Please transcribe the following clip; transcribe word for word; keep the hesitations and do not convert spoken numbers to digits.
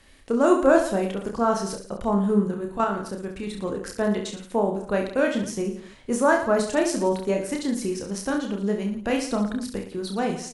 The low birth rate of the classes upon whom the requirements of reputable expenditure fall with great urgency is likewise traceable to the exigencies of a standard of living based on conspicuous waste.